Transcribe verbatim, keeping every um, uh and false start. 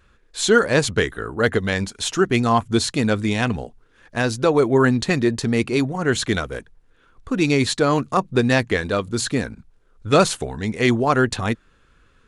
Sir S. Baker recommends stripping off the skin of the animal, as though it were intended to make a water skin of it, putting a stone up the neck end of the skin, thus forming a watertight